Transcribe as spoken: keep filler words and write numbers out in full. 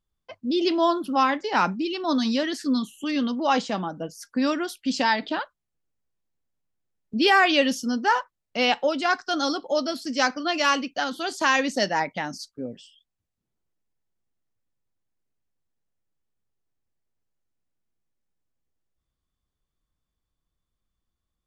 Bir limon vardı ya, bir limonun yarısının suyunu bu aşamada sıkıyoruz pişerken. Diğer yarısını da e, ocaktan alıp oda sıcaklığına geldikten sonra servis ederken sıkıyoruz.